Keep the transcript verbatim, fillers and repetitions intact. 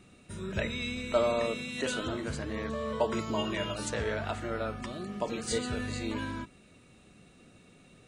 like तर त्यसो हुन नि कसैले पब्लिकमा आउनेहरूलाई चाहिँ आफ्नो एउटा पब्लिक फेस भएपछि